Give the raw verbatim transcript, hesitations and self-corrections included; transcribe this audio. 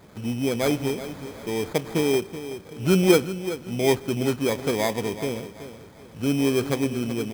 B M आई थे तो सबसे जूनियर मोस्ट मिलिट्री अफसर वहाँ पर होते हैं, जूनियर सभी जूनियर